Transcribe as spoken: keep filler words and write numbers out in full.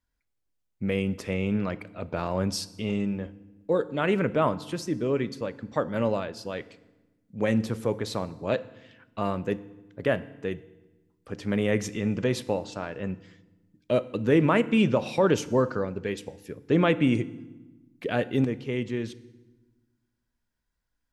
maintain like a balance in, or not even a balance, just the ability to like compartmentalize like when to focus on what. Um, they, again, they put too many eggs in the baseball side, and uh, they might be the hardest worker on the baseball field. They might be at, in the cages